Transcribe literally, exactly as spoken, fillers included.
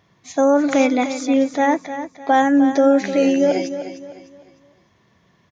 Sobre la ciudad van dos ríos.